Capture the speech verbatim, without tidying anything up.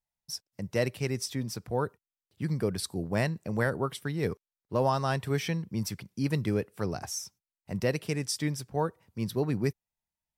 and dedicated student support, you can go to school when and where it works for you. Low online tuition means you can even do it for less. And dedicated student support means we'll be with